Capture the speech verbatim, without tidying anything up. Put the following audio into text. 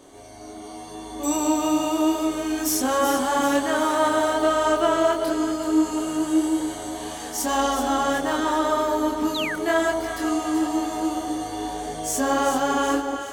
Sahana